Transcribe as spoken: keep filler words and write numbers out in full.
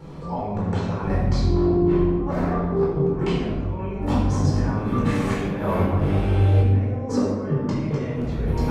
on the planet. Only passes down the female. Males are addicted to it.